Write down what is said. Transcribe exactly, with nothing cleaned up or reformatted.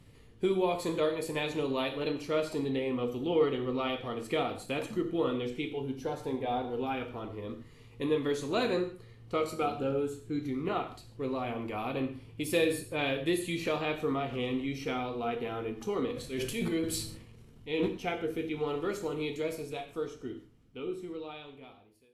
Who walks in darkness and has no light, let him trust in the name of the Lord and rely upon his God. So that's group one. There's people who trust in God and rely upon him. And then verse eleven talks about those who do not rely on God. And he says, uh, this you shall have from my hand, you shall lie down in torment. So there's two groups. In chapter fifty-one, verse one, he addresses that first group, those who rely on God.